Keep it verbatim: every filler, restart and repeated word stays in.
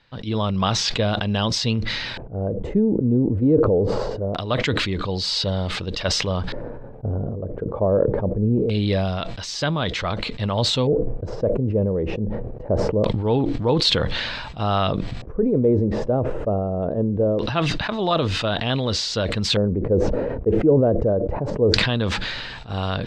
Uh, Elon Musk uh, announcing uh, two new vehicles, uh, electric vehicles uh, for the Tesla uh, electric car company, a, uh, a semi-truck, and also a second-generation Tesla ro- Roadster. Uh, pretty amazing stuff, uh, and uh, have have a lot of uh, analysts uh, concerned because they feel that uh, Tesla is kind of uh,